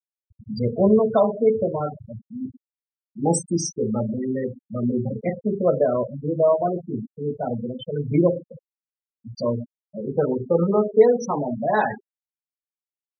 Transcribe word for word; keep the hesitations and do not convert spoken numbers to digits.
যে অন্য কাউকে তোমার মস্তিষ্কে বা ব্রেনে বা মেধার একটুকরা দেওয়া দিয়ে দেওয়া মানে কি তুমি তার উপর আসলে বিরক্ত। এটার উত্তর হলো টেল সাম অফ দ্যাট